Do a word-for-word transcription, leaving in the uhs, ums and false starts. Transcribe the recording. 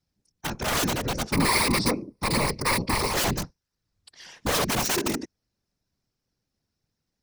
a través de la plataforma de Amazon por los productos de venta. Lo interesante